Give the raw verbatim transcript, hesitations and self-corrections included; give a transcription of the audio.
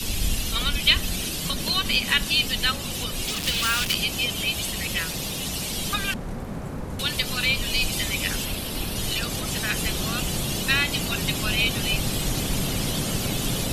Mamadou Dia ko goto e ardiɓe dawrugol ɓurde wawde e nder leydi Sénégal wonde ko reedu leydi Sénégal Léopold Sédar Senghor haani wonde ko reedu leydi